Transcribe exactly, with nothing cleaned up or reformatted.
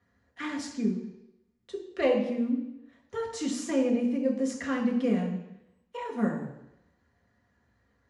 ask you, to beg you, not to say anything of this kind again, ever.